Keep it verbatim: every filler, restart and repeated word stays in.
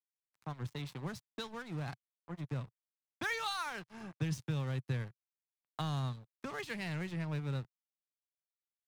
conversation. Where's Phil? Where are you at? Where'd you go? There you are! There's Phil right there. Um, Phil, raise your hand. Raise your hand. Wave it up.